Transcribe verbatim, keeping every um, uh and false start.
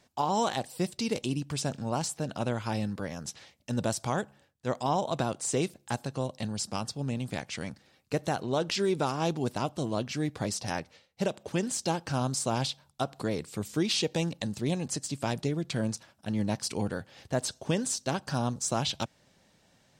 All at fifty to eighty percent less than other high-end brands. And the best part? They're all about safe, ethical, and responsible manufacturing. Get that luxury vibe without the luxury price tag. Hit up quince.com slash upgrade for free shipping and three sixty-five day returns on your next order. That's quince.com slash upgrade.